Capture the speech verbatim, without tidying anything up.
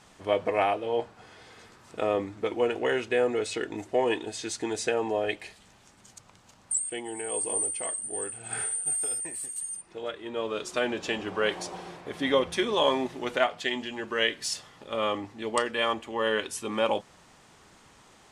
vibrato. Um, but when it wears down to a certain point, it's just going to sound like fingernails on a chalkboard. To let you know that it's time to change your brakes. If you go too long without changing your brakes, um, you'll wear down to where it's the metal